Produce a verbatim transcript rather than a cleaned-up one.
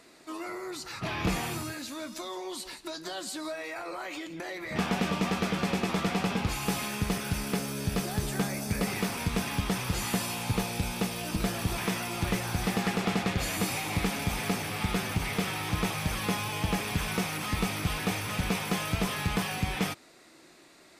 Fools, but that's the way I like it, baby. That's right, baby.